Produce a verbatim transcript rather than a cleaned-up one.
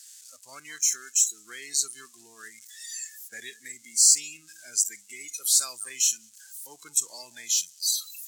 upon your church the rays of your glory, that it may be seen as the gate of salvation open to all nations.